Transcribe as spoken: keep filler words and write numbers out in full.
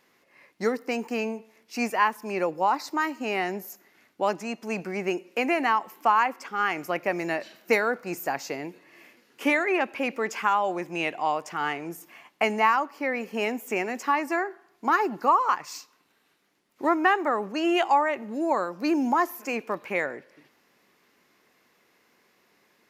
You're thinking, she's asked me to wash my hands while deeply breathing in and out five times like I'm in a therapy session, carry a paper towel with me at all times, and now carry hand sanitizer? My gosh. Remember, we are at war. We must stay prepared.